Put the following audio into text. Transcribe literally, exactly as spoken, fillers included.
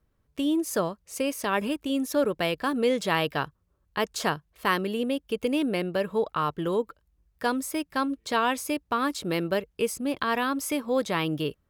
तीन सौ से साढ़े तीन सौ रुपये का मिल जाएगा। अच्छा, फ़ैमिली में कितने मेम्बर हो आप लोग? कम से कम चार से पाँच मेम्बर इसमें आराम से हो जाएंगे।